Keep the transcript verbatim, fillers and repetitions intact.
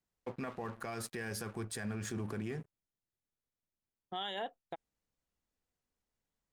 अपना पॉडकास्ट या ऐसा कुछ चैनल शुरू करिए। हाँ यार।